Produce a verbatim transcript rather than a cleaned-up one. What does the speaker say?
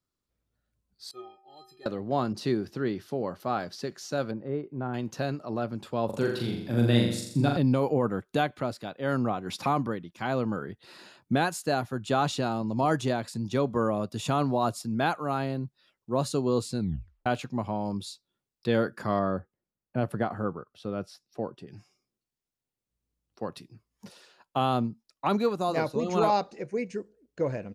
So altogether, one, two, three, four, five, six, seven, eight, nine, ten, eleven, twelve, thirteen. And the names, not in no order: Dak Prescott, Aaron Rodgers, Tom Brady, Kyler Murray, Matt Stafford, Josh Allen, Lamar Jackson, Joe Burrow, Deshaun Watson, Matt Ryan, Russell Wilson, Patrick Mahomes, Derek Carr, and I forgot Herbert. So that's fourteen. fourteen. Um, I'm good with all now, those. If we so dropped, wanna... if we, dro- go ahead. I'm